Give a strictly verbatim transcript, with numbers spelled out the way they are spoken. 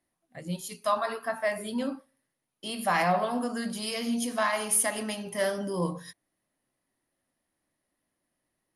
A gente toma ali o cafezinho e vai. Ao longo do dia a gente vai se alimentando